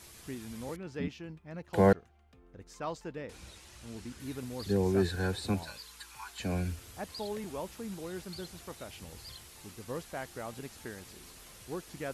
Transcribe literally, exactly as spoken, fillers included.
creating an organization and a culture that excels today and will be even more successful. They always have something to watch on. At Foley, well-trained lawyers and business professionals with diverse backgrounds and experiences work together